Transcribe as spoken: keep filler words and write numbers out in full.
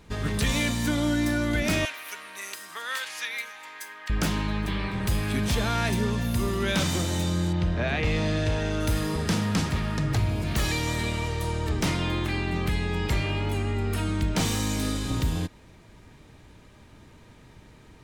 Redeemed through your infinite mercy, your child forever I am.